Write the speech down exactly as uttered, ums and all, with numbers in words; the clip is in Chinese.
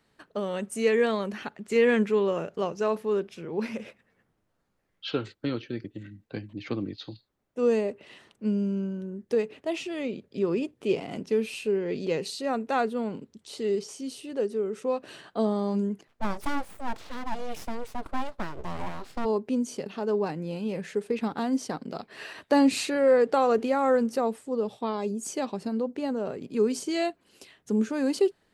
呃，接任了他，接任住了老教父的职位。是很有趣的一个电影，对你说的没错。对，嗯，对，但是有一点就是也是让大众去唏嘘的，就是说，嗯，老教父他的一生是辉煌的，然后并且他的晚年也是非常安详的，但是到了第二任教父的话，一切好像都变得有一些，怎么说，有一些